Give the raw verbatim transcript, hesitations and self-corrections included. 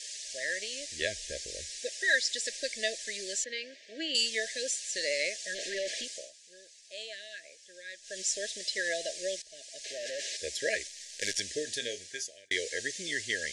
clarity. Yeah, definitely. But first, just a quick note for you listening. We, your hosts today, aren't real people. We're A I, derived from source material that WorldPop uploaded. That's right. And it's important to know that this audio, everything you're hearing,